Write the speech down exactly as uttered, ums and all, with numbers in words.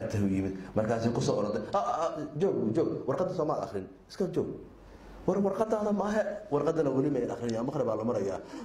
تهويمد مركز قصة أرد جو جو ورقة سماع آخرين إسكان جو ورقة هذا ما هي ورقة لو ولي ما آخرين يا مخرب على مرة يا